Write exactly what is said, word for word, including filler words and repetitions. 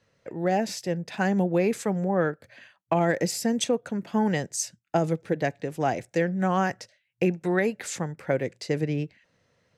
Rest and time away from work are essential components of a productive life. They're not a break from productivity.